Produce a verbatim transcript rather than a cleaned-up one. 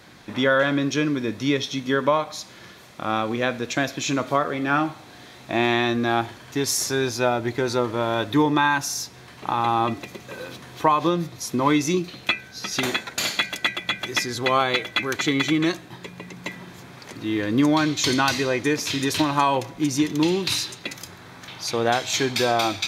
The B R M engine with a D S G gearbox. Uh, we have the transmission apart right now, and uh, this is uh, because of a dual mass um, problem. It's noisy. See, this is why we're changing it. The uh, new one should not be like this. See this one, how easy it moves. So that should uh,